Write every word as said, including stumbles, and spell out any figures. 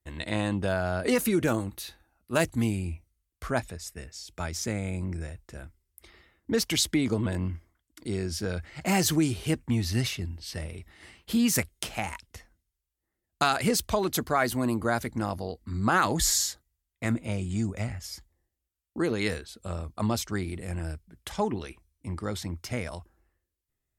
And, and uh, if you don't, let me preface this by saying that uh, Mister Spiegelman is, uh, as we hip musicians say, he's a cat. Uh, his Pulitzer Prize-winning graphic novel, Maus, M A U S, really is uh, a must-read and a totally engrossing tale.